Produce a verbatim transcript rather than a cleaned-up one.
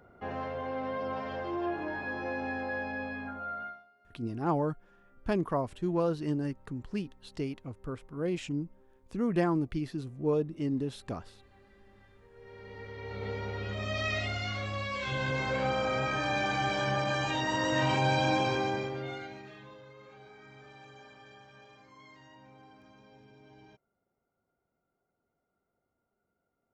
Looking an hour, Pencroft, who was in a complete state of perspiration, threw down the pieces of wood in disgust.